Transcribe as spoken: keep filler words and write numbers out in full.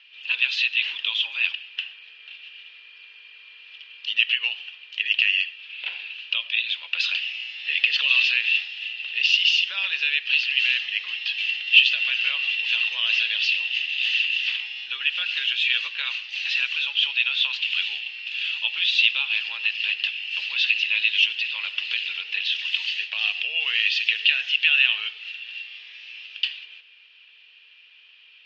a versé des gouttes dans son verre. Il n'est plus bon. Il est caillé. Tant pis, je m'en passerai. Et qu'est-ce qu'on en sait? Et si Sibard les avait prises lui-même, les gouttes, juste après le meurtre, pour faire croire à sa version? N'oublie pas que je suis avocat. C'est la présomption d'innocence qui prévaut. En plus, Sibard est loin d'être bête. Pourquoi serait-il allé le jeter dans la poubelle de l'hôtel, ce couteau? Ce n'est pas un pro et c'est quelqu'un d'hyper nerveux.